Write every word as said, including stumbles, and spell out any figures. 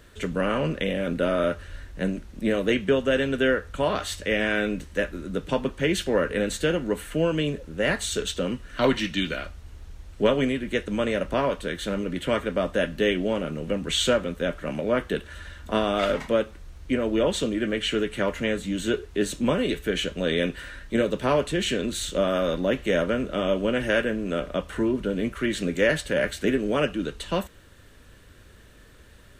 Mister Brown, and uh, and you know they build that into their cost, and that the public pays for it. And instead of reforming that system, how would you do that? Well, we need to get the money out of politics, and I'm going to be talking about that day one on November seventh after I'm elected. Uh, but you know, we also need to make sure that Caltrans uses it, its money efficiently. And you know, the politicians uh, like Gavin uh, went ahead and uh, approved an increase in the gas tax. They didn't want to do the tough